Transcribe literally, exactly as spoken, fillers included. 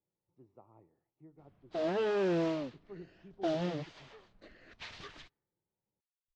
desire. Hear God's desire. It's for his people.